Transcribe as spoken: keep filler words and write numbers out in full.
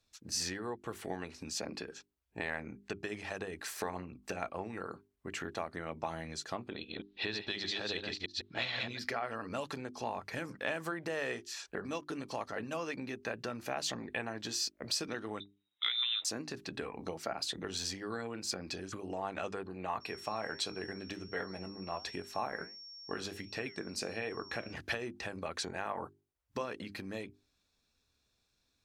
zero performance incentive. And the big headache from that owner, which we were talking about buying his company, his biggest headache is, man, these guys are milking the clock every, every day. They're milking the clock. I know they can get that done faster. And I just, I'm sitting there going, incentive to do go faster. There's zero incentive to align other than not get fired. So they're going to do the bare minimum not to get fired. Whereas if you take that and say, hey, we're cutting your pay ten bucks an hour, but you can make